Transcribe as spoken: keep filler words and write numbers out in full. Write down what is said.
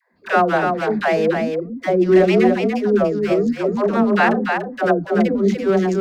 com el paper de lliurament efectiu dels béns que formen part de la contribució